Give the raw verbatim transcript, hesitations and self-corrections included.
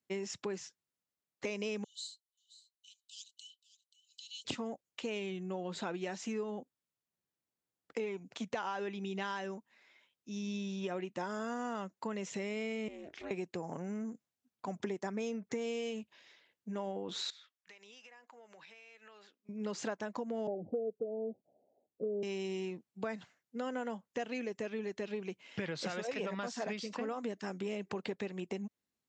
Es, pues tenemos hecho que nos había sido eh, quitado, eliminado, y ahorita con ese reggaetón completamente nos denigran como mujer, nos, nos tratan como objetos. eh, bueno, no, no, no, terrible, terrible, terrible. Pero Eso ¿sabes qué es lo debiera más pasar aquí en triste? Colombia también, porque permiten.